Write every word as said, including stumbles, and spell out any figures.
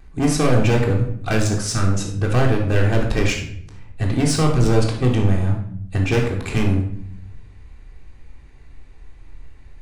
Esau and Jacob, Isaac's sons, divided their habitation, and Esau possessed Idumea, and Jacob Canaan.